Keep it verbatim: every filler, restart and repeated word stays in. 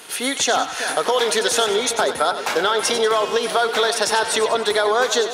Future. According to the Sun newspaper, the nineteen-year-old lead vocalist has had to undergo urgent